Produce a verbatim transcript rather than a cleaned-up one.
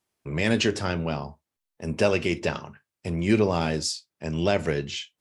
manage your time well, and delegate down and utilize and leverage